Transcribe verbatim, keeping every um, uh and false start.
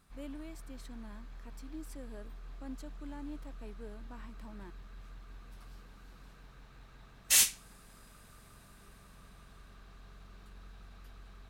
Railway स्टेशना खाथिनि सोहोर पन्चकुलानि थाखायबो बाहायथावना।